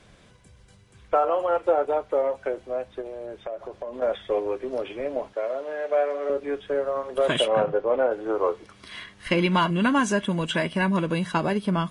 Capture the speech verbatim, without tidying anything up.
سلام عرض ادب دارم خدمت شرکت خانم نصرآبادی مجری محترم برنامه رادیو تهران و شنوندگان عزیز رادیو. خیلی ممنونم ازتون، متشکرم. حالا با این خبری که من